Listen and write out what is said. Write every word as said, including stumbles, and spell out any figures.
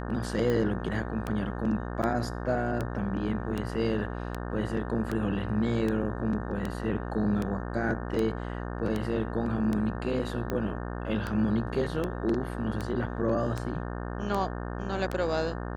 no sé, lo quieres acompañar con pasta, también puede ser, puede ser con frijoles negros, como puede ser con aguacate, puede ser con jamón y queso. Bueno, el jamón y queso, uff, no sé si lo has probado así. No, no lo he probado.